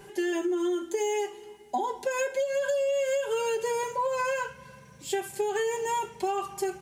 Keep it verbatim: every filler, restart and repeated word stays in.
Demandez, on peut bien rire de moi, je ferai n'importe quoi.